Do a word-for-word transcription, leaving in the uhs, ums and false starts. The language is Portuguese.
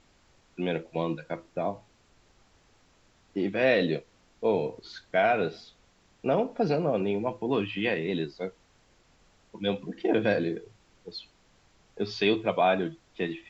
primeiro comando da capital. E, velho, pô, os caras, não fazendo nenhuma apologia a eles, né? Mesmo porque, velho, eu, eu sei o trabalho que é difícil